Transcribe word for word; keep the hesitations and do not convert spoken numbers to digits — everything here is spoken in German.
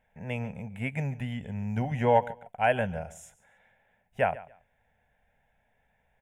gegen die New York Islanders. Ja,